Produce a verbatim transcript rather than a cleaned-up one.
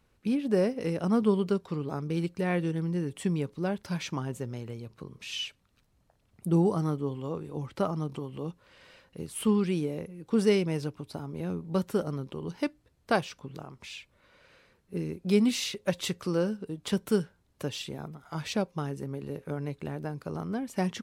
Bir de e, Anadolu'da kurulan Beylikler döneminde de tüm yapılar taş malzemeyle yapılmış. Doğu Anadolu, Orta Anadolu, e, Suriye, Kuzey Mezopotamya, Batı Anadolu hep taş kullanmış. E, geniş açıklı çatı taşıyan ahşap malzemeli örneklerden kalanlar Selçuk